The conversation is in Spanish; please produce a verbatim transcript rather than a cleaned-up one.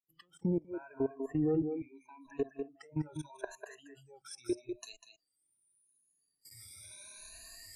Sin embargo, han sido leídos ampliamente en los monasterios de Occidente.